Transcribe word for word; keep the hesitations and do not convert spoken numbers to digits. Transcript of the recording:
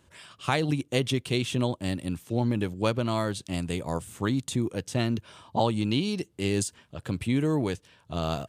highly educational and informative webinars, and they are free to attend. All you need is a computer with uh,